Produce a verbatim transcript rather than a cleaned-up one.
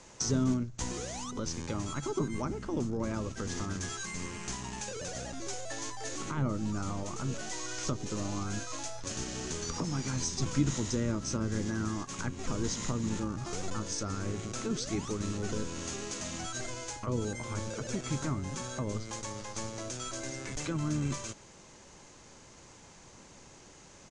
Zone. Let's get going. I called it. Why did I call it Royale the first time? I don't know. I'm stuck with the wrong line. Oh my god, it's such a beautiful day outside right now. I probably just probably gonna go outside, go skateboarding a little bit. Oh, oh I, I think keep going. Oh, let's keep going.